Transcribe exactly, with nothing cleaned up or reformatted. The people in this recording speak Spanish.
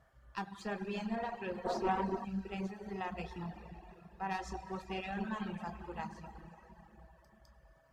absorbiendo la producción de empresas de la región para su posterior manufacturación.